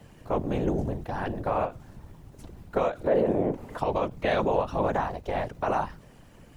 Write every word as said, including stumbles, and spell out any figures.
ก็ไม่รู้เหมือนกันก็ก็ก็ยังเขาก็แกก็บอกว่าเขาก็ด่าแต่แกถูกปะล่ะ